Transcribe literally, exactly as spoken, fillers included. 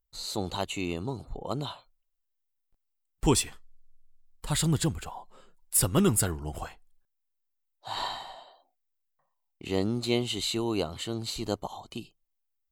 送他去孟婆那儿。不行，他伤得这么重，怎么能再入轮回？唉，人间是休养生息的宝地，